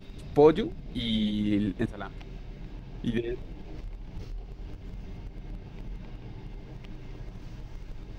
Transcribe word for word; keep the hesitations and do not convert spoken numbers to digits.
pollo y ensalada. Y de-